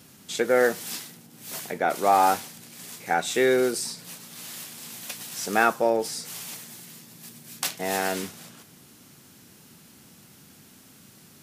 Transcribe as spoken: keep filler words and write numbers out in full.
sugar. I got raw cashews, some apples, and